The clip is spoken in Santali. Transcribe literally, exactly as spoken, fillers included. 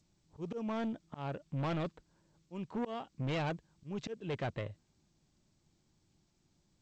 ᱦᱩᱫᱟᱹᱢᱟᱱ ᱟᱨ ᱢᱟᱱᱚᱛ ᱩᱱᱠᱩᱣᱟᱜ ᱢᱮᱭᱟᱫ ᱢᱩᱪᱟᱹᱫ ᱞᱮᱠᱟᱛᱮ